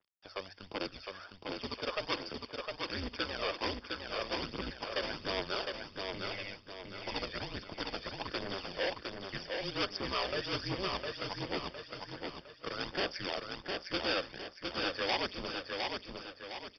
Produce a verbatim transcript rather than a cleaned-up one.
Są z tym poradni, są z tym poradni. Trochę policją, trochę policją. Nie ma to, nie ma to. Racjonalne, racjonalne, racjonalne. Prezentacja, prezentacja. Działamy, działamy, działamy, działamy.